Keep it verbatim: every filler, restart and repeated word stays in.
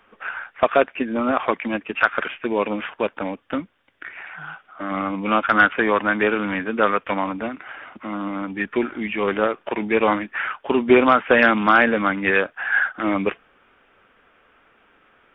faqatgina hokimiyatga chaqirishdi, bordim, suhbatdan o'tdim. Bunaqa narsa yordam berilmaydi davlat tomonidan. Bepul uy-joylar qurib berolmaydi. Qurib bermasa ham mayli, menga bir